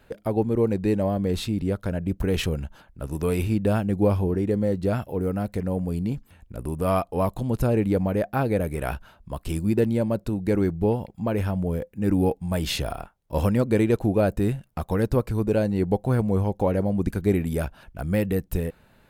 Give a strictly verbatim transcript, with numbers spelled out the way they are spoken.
agũmĩrwo nĩ thĩna wa meciria kana depression, na thutha wa ihinda nĩguo ahũrĩire Menja ũrĩa onake no mũini, na thutha wa kũmũtarĩria marĩa ageragĩra makĩiguithania matunge rwĩmbo marĩ hamwe nĩruo Maisha. Oho nĩongereire kuuga atĩ akoretwo akĩhũthĩra nyĩmbo kũhe mwĩhoko arĩa mamũthikagĩrĩria na mendete